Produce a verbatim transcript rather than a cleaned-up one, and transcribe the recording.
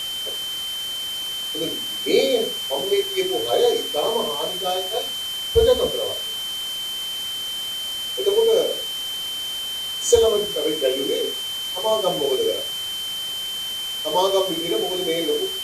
මේ මම මේ කියපු හය ඉතාම හානිදායකයි ප්‍රජාතන්ත්‍රවාදය. එතකොට ඉස්සෙල්ලාම අපි බැලුවේ සමාගම් මොකද කරන්නේ? සමාගම් විදිහට මොකද මේ ලොකු